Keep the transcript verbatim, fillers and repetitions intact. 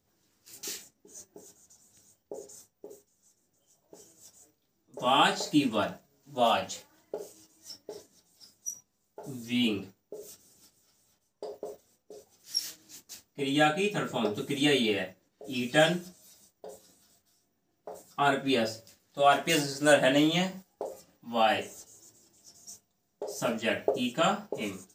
watch keeper, watch, wing, क्रिया की third form, तो क्रिया ये है ईटन, आरपीएस, तो आरपीएस इसके अंदर है नहीं है, वाई सब्जेक्ट, ई का हिम।